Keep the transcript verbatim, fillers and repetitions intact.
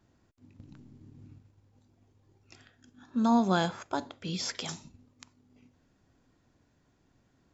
новое в подписке